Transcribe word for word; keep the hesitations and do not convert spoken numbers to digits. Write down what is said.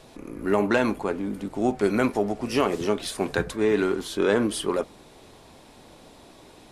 l'emblème quoi du, du groupe, et même pour beaucoup de gens. Il y a des gens qui se font tatouer le, ce M sur la